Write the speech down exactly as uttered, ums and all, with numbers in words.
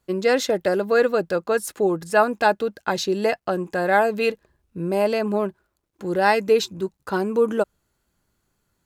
Challenger shuttle वयर वतकच स्फोट जावन तातूंत आशिल्ले अंतराळवीर मेले म्हूण पुराय देश दुख्खान बुडलो.